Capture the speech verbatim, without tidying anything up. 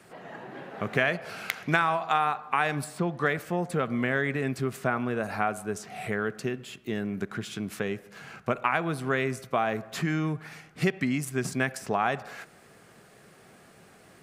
Okay? Now, uh, I am so grateful to have married into a family that has this heritage in the Christian faith. But I was raised by two hippies, this next slide,